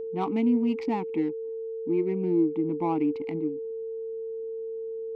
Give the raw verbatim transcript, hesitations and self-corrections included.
Not many weeks after, we removed in the body to end